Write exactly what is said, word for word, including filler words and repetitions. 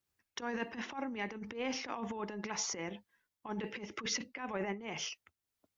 Doedd y perfformiad yn bell o fod yn glasur, ond y peth pwysicaf oedd ennill.